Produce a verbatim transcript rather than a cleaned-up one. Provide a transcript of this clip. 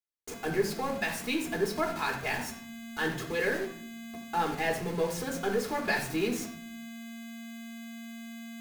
underscore besties underscore podcast, on Twitter um, as mimosas underscore besties,